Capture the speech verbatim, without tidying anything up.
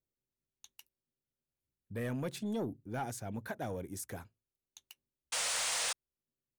Da yammacin yau za a samu kaɗawar iska.